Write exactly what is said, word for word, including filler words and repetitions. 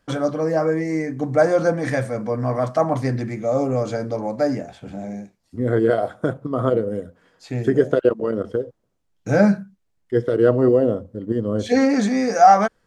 Pues el otro día bebí cumpleaños de mi jefe, pues nos gastamos ciento y pico euros en dos botellas. O sea, que- Ya, ya, madre mía. sí. Sí que estaría buenas, ¿eh? ¿Eh? Que estaría muy buena el vino ese. Sí, sí, a ver.